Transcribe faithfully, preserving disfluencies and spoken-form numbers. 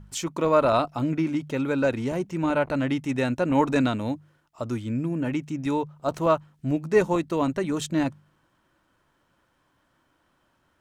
ಶುಕ್ರವಾರ ಅಂಗ್ಡಿಲಿ ಕೆಲ್ವೆಲ್ಲ ರಿಯಾಯ್ತಿ ಮಾರಾಟ ನಡೀತಿದೆ ಅಂತ ನೋಡ್ದೆ ನಾನು. ಅದು ಇನ್ನೂ ನಡೀತಿದ್ಯೋ ಅಥ್ವಾ ಮುಗ್ದೇ ಹೋಯ್ತೋ ಅಂತ ಯೋಚ್ನೆ ಆಗ್ತಿದೆ.